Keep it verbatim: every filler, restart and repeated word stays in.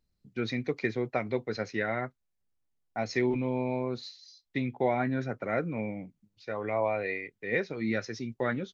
Yo siento que eso tanto, pues hacía hace unos cinco años atrás no se hablaba de, de eso y hace cinco años